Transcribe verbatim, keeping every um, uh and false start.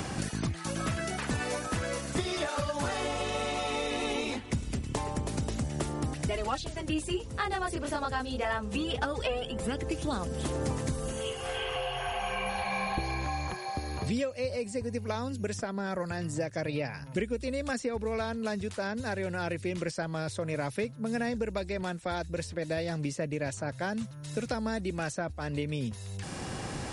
Dari Washington D C, Anda masih bersama kami dalam V O A Executive Lounge. V O A Executive Lounge bersama Ronan Zakaria. Berikut ini masih obrolan lanjutan Aryono Arifin bersama Sony Rafiq mengenai berbagai manfaat bersepeda yang bisa dirasakan, terutama di masa pandemi.